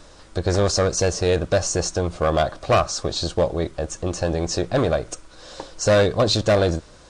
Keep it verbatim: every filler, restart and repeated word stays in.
because also it says here the best system for a Mac Plus, which is what we, it's intending to emulate. So once you've downloaded